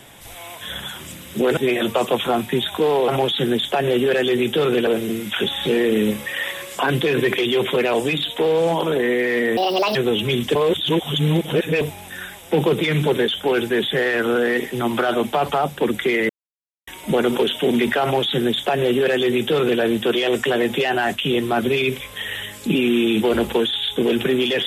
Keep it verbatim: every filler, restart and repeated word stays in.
Bueno, el Papa Francisco, vamos, en España yo era el editor de la... Pues, eh, antes de que yo fuera obispo, eh, en el año dos mil tres, poco tiempo después de ser eh, nombrado Papa, porque, bueno, pues publicamos en España, yo era el editor de la editorial Claretiana aquí en Madrid, y, bueno, pues tuve el privilegio